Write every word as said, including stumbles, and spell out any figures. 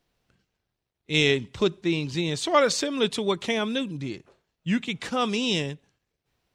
and put things in, sort of similar to what Cam Newton did. You could come in